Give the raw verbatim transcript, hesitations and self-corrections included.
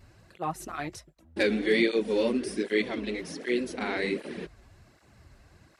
last night? I'm very overwhelmed. It's a very humbling experience. I